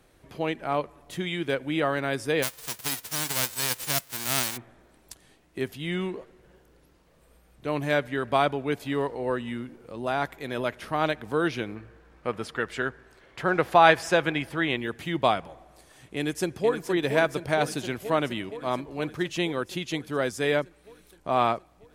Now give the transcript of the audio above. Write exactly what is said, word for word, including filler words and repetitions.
Point out to you that we are in Isaiah, so please turn to Isaiah chapter nine. If you don't have your Bible with you or you lack an electronic version of the Scripture, turn to five seventy-three in your pew Bible. And it's important and it's for you to have the passage in front of you. Um, when preaching or teaching through Isaiah, uh,